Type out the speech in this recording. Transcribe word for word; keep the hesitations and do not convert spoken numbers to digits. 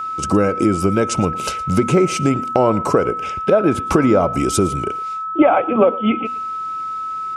grant is the next one. Vacationing on credit. That is pretty obvious, isn't it? Yeah, look, you,